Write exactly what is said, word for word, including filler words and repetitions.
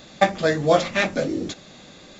exactly what happened.